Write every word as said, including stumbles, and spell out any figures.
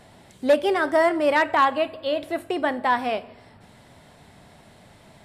लेकिन अगर मेरा टारगेट आठ सौ पचास बनता है